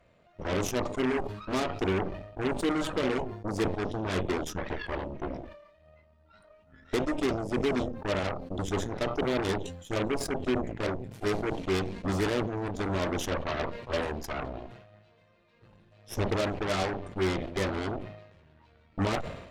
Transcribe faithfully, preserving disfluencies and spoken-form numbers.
ভরসা ছিল মাত্র উনচল্লিশ বলে নিজের প্রথম আইপিএল শতক করেন তিনি। এদিকে নিজেদেরই করা দুশো সাতাত্তর রানের সর্বোচ্চ তিন টোটাল রেকর্ডকে নিজেরাই ভাঙার জন্য অগ্রসর করেন চার্লি। শত রান করে আউট হয়ে গেলেন